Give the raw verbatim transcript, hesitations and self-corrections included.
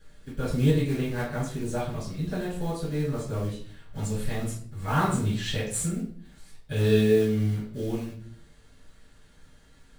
gibt das mir die Gelegenheit, ganz viele Sachen aus dem Internet vorzulesen, was, glaube ich, unsere Fans wahnsinnig schätzen. Ähm, und